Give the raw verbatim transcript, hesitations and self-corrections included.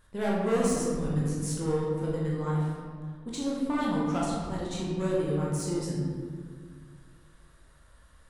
There are worse disappointments in store for them in life, which is a final crust of platitude worthy of Aunt Susan.